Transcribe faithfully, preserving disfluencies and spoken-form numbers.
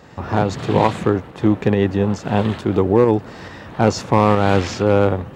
has to offer to Canadians and to the world as far as uh,